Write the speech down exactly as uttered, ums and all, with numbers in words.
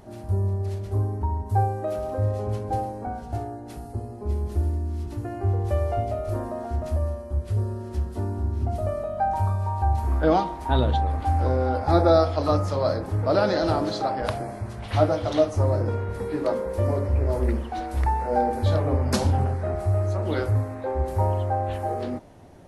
ايوه هلا اشرف. آه هذا خلاط سوائل، طلعني انا عم اشرح يا اخي. هذا خلاط سوائل كبر مواد كيماويه. آه بشغله من هون. صور